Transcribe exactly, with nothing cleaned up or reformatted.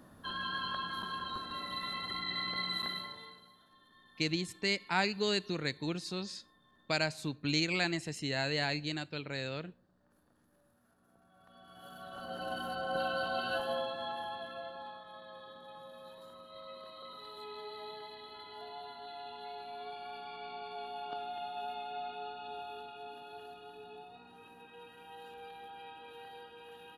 Que diste algo de tus recursos para suplir la necesidad de alguien a tu alrededor.